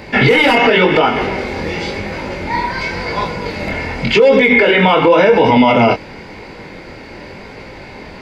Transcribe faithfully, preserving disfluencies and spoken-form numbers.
यही आपका योगदान है। जो भी कलिमा गो है वो हमारा है।